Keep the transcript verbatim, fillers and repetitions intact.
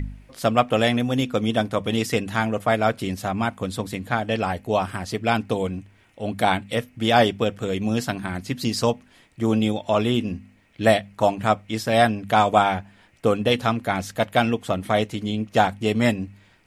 สำหรับตัวแรงในมื้อนี้ก็มีดังต่อไปนี้เส้นทางรถไฟลาวจีนสามารถขนส่งสินค้าได้หลายกว่าห้าสิบล้านตนองค์การ เอฟ บี ไอ เปิดเผยมื้อสังหารสิบสี่ศพอยู่นิวออร์ลีนและกองทัพอิสราเอลกล่าวว่าตนได้ทำการสกัดกั้นลูกศรไฟที่ยิงจากเยเมน